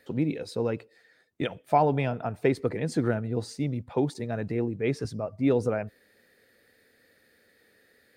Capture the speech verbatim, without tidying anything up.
media. So like, you know, follow me on, on Facebook and Instagram, and you'll see me posting on a daily basis about deals that I'm